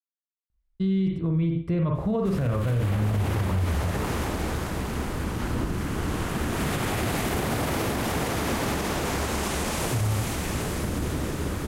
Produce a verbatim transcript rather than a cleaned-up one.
を見て、まあ、コードさえ分かれば